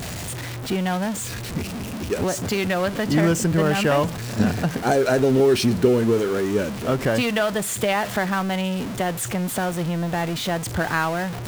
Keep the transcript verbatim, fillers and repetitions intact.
Do you know this? Yes. What, do you know what the term? You listen to our number? show? I, I don't know where she's going with it right yet. Okay. Do you know the stat for how many dead skin cells a human body sheds per hour?